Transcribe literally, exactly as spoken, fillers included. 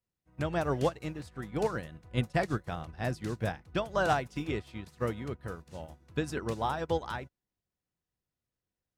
No matter what industry you're in, Integricom has your back. Don't let I T issues throw you a curveball. Visit Reliable I T.